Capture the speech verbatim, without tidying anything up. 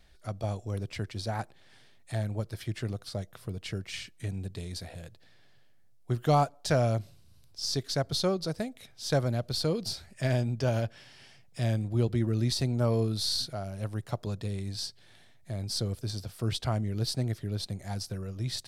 about where the church is at and what the future looks like for the church in the days ahead. We've got uh, six episodes, I think, seven episodes, and uh, and we'll be releasing those uh, every couple of days. And so if this is the first time you're listening, if you're listening as they're released,